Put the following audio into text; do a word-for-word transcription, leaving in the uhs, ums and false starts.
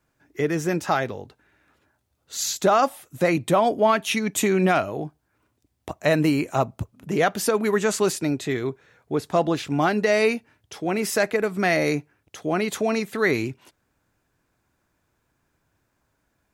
It is entitled Stuff They Don't Want You to Know. And the uh, the episode we were just listening to was published Monday, twenty-second of May, twenty twenty-three.